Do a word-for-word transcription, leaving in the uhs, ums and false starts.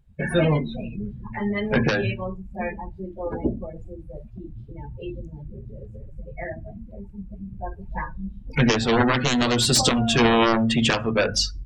And then we'll okay. be able to start actually building courses that teach, you know, Asian languages or say Arabic or something. That's a challenge. Okay, so we're working on another system to teach alphabets.